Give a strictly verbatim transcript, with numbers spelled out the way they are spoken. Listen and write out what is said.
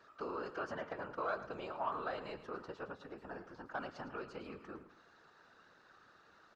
তো দেখতে পাচ্ছেন এটা কিন্তু একদমই অনলাইনে চলছে সরাসরি। এখানে দেখতে পাচ্ছেন কানেকশন রয়েছে ইউটিউব।